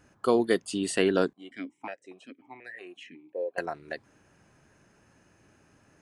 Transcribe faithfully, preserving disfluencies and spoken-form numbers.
高嘅致死率以及發展出空氣傳播嘅能力